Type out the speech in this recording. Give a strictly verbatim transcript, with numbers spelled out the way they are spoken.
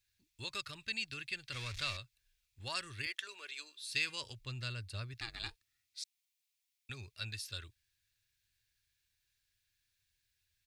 ఒక కంపెనీ దొరికిన తర్వాత వారు రేట్లు మరియు సేవా ఒప్పందాల జాబితాను అందిస్తారు.